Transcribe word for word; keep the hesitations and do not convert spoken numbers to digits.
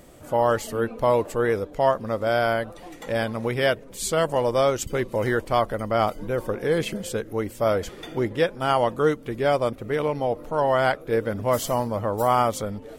Forestry, poultry, the Department of Ag, and we had several of those people here talking about different issues that we face. We get now a group together to be a little more proactive in what's on the horizon